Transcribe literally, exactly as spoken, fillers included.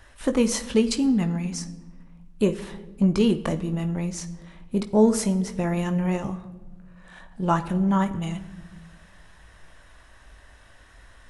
For these fleeting memories, if indeed they be memories, it all seems very unreal, like a nightmare.